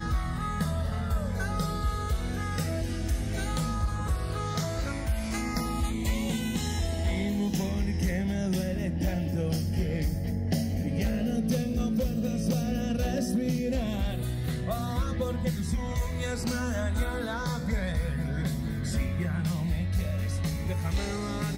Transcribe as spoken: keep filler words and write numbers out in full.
Que me duele tanto que ya no tengo fuerzas para respirar. Oh, porque tus uñas me dañan la piel. Si ya no me quieres, déjame